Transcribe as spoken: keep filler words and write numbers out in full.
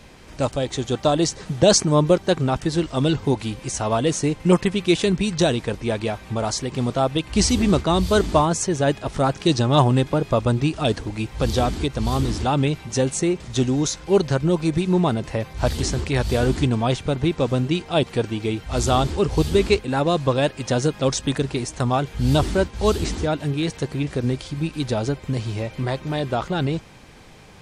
दफा एक सौ चौतालीस दस नवंबर तक नाफिजुल अमल होगी। इस हवाले से नोटिफिकेशन भी जारी कर दिया गया। मरासले के मुताबिक किसी भी मकाम पर पाँच से ज्यादा अफराद के जमा होने पर पाबंदी आयद होगी। पंजाब के तमाम इजला में जलसे, जुलूस और धरनों की भी मुमानत है। हर किस्म के हथियारों की नुमाइश पर भी पाबंदी आयद कर दी गई। अजान और खुतबे के अलावा बगैर इजाजत लाउड स्पीकर के इस्तेमाल, नफरत और इश्तियाल अंगेज तकरीर करने की भी इजाजत नहीं है। महकमा दाखिला ने